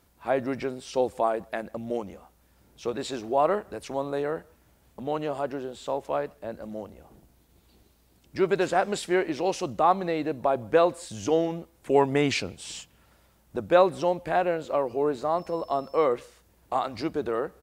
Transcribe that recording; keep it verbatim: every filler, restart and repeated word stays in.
hydrogen sulfide, and ammonia. So this is water, that's one layer, ammonia, hydrogen sulfide, and ammonia. Jupiter's atmosphere is also dominated by belt zone formations. The belt zone patterns are horizontal on Earth, on Jupiter,